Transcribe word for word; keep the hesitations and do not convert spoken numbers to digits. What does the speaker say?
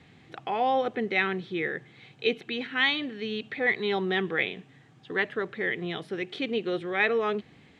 It's all up and down here. It's behind the peritoneal membrane. It's retroperitoneal. So the kidney goes right along.